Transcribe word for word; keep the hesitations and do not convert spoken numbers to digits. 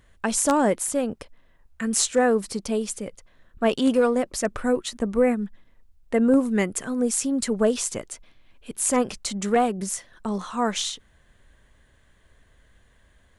I saw it sink, and strove to taste it. My eager lips approached the brim. The movement only seemed to waste it. It sank to dregs, all harsh